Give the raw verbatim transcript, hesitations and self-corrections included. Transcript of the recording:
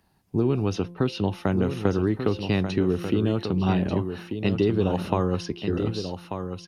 Lewin was a personal friend of Federico Cantu Rufino Tamayo and David Alfaro Siqueiros.